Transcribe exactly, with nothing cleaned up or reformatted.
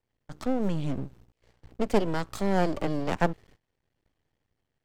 قومهم، مثل ما قال العبد